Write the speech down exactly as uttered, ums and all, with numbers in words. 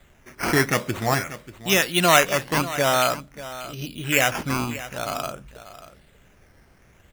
shake up his lineup. Yeah, you know, I, I think uh, he, he asked me uh,